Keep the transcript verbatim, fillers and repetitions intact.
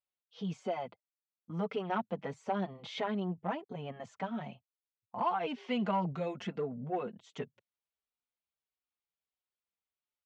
he said, looking up at the sun shining brightly in the sky. "I think I'll go to the woods to